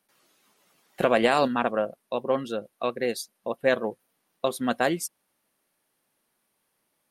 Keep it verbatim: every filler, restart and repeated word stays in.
Treballà el marbre, el bronze, el gres, el ferro, els metalls i la fusta.